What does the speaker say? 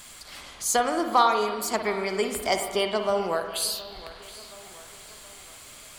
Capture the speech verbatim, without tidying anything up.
Some of the volumes have been released as standalone works.